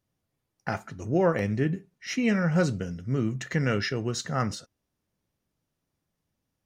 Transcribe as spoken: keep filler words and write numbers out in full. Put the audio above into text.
After the war ended, she and her husband moved to Kenosha, Wisconsin.